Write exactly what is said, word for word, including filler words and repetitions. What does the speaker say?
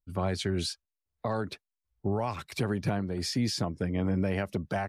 advisors aren't rocked every time they see something, and then they have to back